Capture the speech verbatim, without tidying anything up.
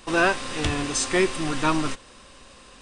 that and escaped, and we're done with